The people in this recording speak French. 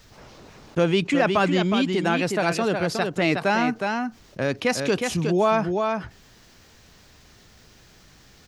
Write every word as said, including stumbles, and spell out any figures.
Tu as vécu la pandémie, tu es dans la restauration depuis un certain temps. temps. Euh, qu'est-ce que, euh, qu'est-ce tu, que vois tu vois